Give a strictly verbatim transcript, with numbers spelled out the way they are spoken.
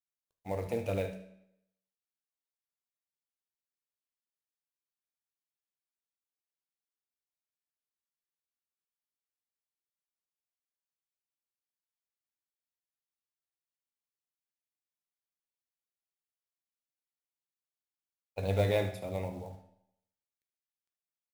مرتين تلاتة. كان هيبقى جامد فعلا والله.